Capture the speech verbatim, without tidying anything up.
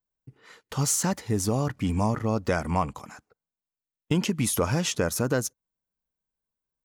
تا صد هزار بیمار را درمان کند. اینکه بیست و هشت درصد از